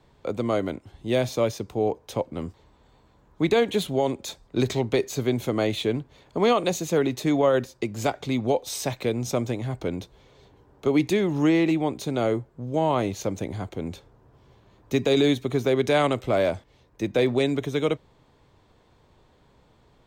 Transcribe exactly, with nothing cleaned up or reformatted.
at the moment. Yes, I support Tottenham. We don't just want little bits of information, and we aren't necessarily too worried exactly what second something happened, but we do really want to know why something happened. Did they lose because they were down a player? Did they win because they got a